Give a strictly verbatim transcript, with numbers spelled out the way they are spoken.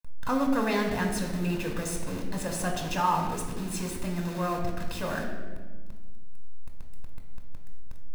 A look around answered the Major briskly, as if such a job was the easiest thing in the world to procure.